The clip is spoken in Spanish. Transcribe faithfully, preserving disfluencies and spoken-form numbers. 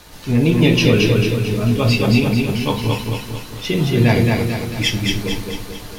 La niña Chole levantó hacia mí los ojos llenos de lágrimas y suplicó: